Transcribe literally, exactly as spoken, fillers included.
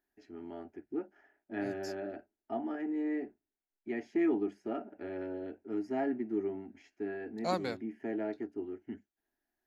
Şimdi mantıklı. Evet. Eee, ama, hani, ya, şey olursa, eee, özel bir durum, işte, ne Tabii. bileyim, bir felaket olur. Hıh.